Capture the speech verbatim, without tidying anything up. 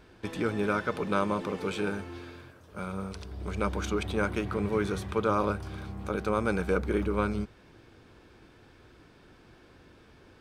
Toho hnědáka pod náma, protože uh, možná pošlu ještě nějaký konvoj ze spoda, ale tady to máme nevyupgradeovaný.